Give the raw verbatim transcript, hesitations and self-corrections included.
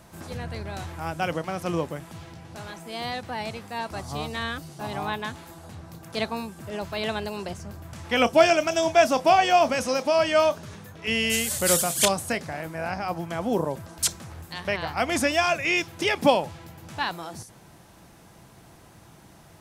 China Taurado. Ah, dale, pues manda saludos, pues. Para Maciel, para Erika, para China, para mi hermana. Quiero que los pollos le manden un beso. Que los pollos le manden un beso. Pollos, beso de pollo. Y... Pero estás toda seca, ¿eh? Me, da, me aburro. Ajá. Venga, a mi señal y tiempo. Vamos.